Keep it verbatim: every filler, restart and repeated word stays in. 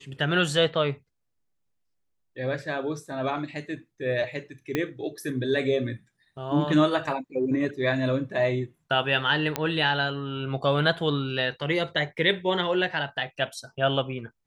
مش بتعمله ازاي طيب؟ يا باشا بص، انا بعمل حته حته كريب اقسم بالله جامد. ممكن اه. اقول لك على مكوناته يعني لو انت عايز. طب يا معلم قول لي على المكونات والطريقة بتاع الكريب وانا هقول لك على بتاع الكبسة، يلا بينا.